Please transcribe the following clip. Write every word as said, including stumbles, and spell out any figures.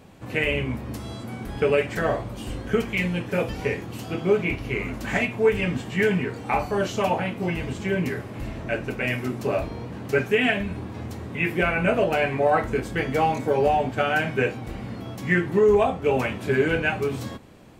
came to Lake Charles. Cookie and the Cupcakes, the Boogie King, Hank Williams Junior I first saw Hank Williams Junior at the Bamboo Club. But then you've got another landmark that's been gone for a long time that you grew up going to, and that was